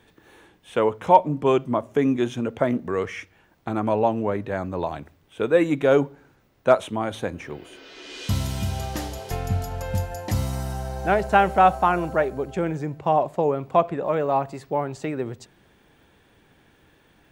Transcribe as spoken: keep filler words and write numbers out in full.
So a cotton bud, my fingers and a paintbrush, and I'm a long way down the line. So there you go, that's my essentials. Now it's time for our final break, but join us in part four when Poppy the oil artist Warren Seeley returns.